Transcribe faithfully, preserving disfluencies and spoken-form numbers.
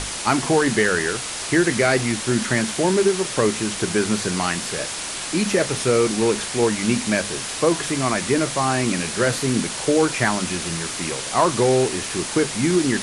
I'm Corey Barrier, here to guide you through transformative approaches to business and mindset. Each episode will explore unique methods, focusing on identifying and addressing the core challenges in your field. Our goal is to equip you and your